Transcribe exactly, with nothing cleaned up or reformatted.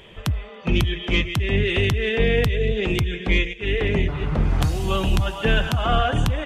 নীল কেটে নীল কেটে ও মজা হাসে